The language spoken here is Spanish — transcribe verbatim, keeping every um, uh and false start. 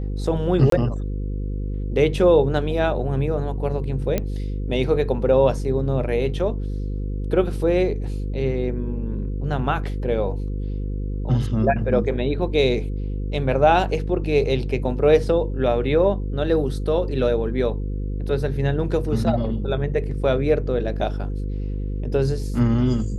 son muy buenos. Ujú. De hecho, una amiga o un amigo, no me acuerdo quién fue, me dijo que compró así uno rehecho. Creo que fue em, una Mac, creo, o un Ujú, celular, ujú. pero que me dijo que en verdad es porque el que compró eso lo abrió, no le gustó y lo devolvió. Entonces al final nunca fue usado, Mm, solamente que fue abierto de la caja. Entonces, mm.